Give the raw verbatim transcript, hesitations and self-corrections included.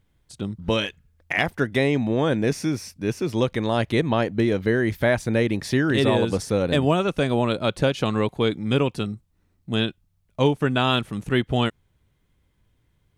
But after game one, this is this is looking like it might be a very fascinating series it all is. of a sudden. And one other thing I want to uh, touch on real quick, Middleton went zero for nine from three-point.